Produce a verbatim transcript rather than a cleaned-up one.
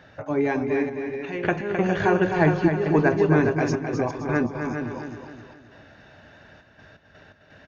آینده حقیقتا خلق ترکیب قدرتمند از راهمند